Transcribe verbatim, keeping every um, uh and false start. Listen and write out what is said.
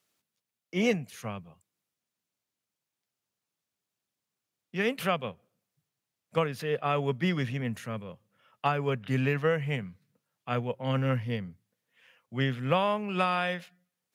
In trouble. You're in trouble. God is saying, I will be with him in trouble. I will deliver him. I will honor him. With long life